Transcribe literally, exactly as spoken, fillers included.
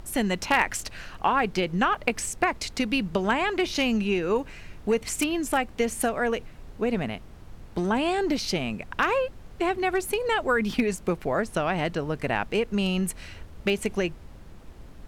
In the text, I did not expect to be blandishing you with scenes like this so early. Wait a minute. Blandishing. I have never seen that word used before, so I had to look it up. It means basically